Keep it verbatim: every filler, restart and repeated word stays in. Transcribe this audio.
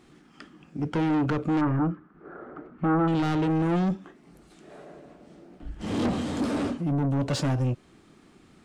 ito yung gap na yan. Yung lalim nung ibubutas natin.